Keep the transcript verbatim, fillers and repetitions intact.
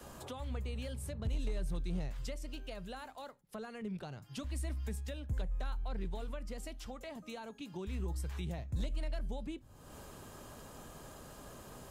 Strong material से बनी layers होती हैं, जैसे कि केवलार और फलाना ढिमकाना, जो कि सिर्फ पिस्टल, कट्टा और रिवॉल्वर जैसे छोटे हथियारों की गोली रोक सकती है। लेकिन अगर वो भी